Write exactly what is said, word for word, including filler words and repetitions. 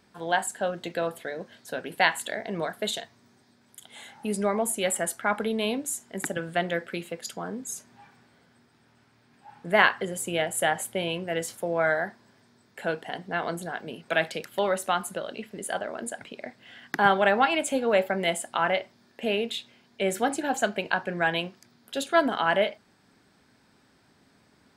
less code to go through, so it'd be faster and more efficient. Use normal C S S property names instead of vendor prefixed ones. That is a C S S thing that is for CodePen. That one's not me, but I take full responsibility for these other ones up here. Uh, what I want you to take away from this audit page is once you have something up and running, just run the audit.